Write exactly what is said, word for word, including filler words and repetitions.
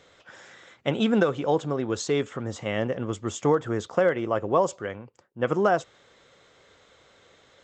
And even though he ultimately was saved from his hand and was restored to his clarity like a wellspring, nevertheless,